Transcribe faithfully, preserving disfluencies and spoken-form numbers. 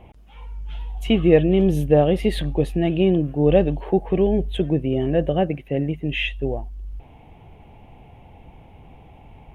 Ttidiren yimezdaɣ-is iseggasen-agi i neggura deg ukukru d tugdi, ladɣa deg tallit n ccetwa.